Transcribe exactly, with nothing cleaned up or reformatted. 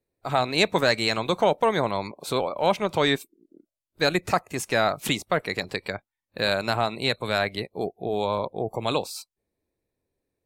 han är på väg igenom, då kapar de ju honom. Så Arsenal tar ju väldigt taktiska frisparkar kan jag tycka, eh, när han är på väg att och, och komma loss.